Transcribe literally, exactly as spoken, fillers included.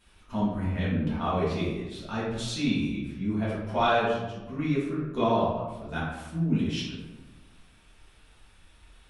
comprehend how it is. I perceive you have acquired a degree of regard for that foolishness.